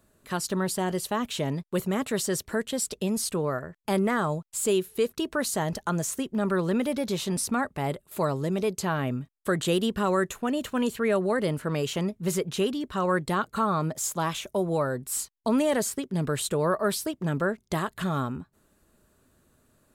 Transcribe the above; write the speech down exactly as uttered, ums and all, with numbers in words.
customer satisfaction with mattresses purchased in-store. And now, save fifty percent on the Sleep Number Limited Edition Smart Bed for a limited time. For J D Power twenty twenty-three award information, visit j d power dot com slash awards. Only at a Sleep Number store or sleep number dot com.